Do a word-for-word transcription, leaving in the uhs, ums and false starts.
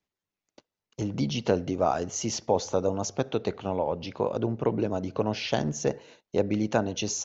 Il digital divide si sposta da un aspetto tecnologico ad un problema di conoscenze e abilità necessarie